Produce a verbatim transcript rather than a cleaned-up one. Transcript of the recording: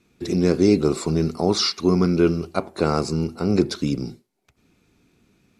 In der Regel von den ausströmenden Abgasen angetrieben.